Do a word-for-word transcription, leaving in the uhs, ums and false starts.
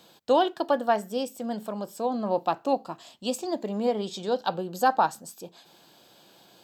только под воздействием информационного потока, если, например, речь идет об их безопасности.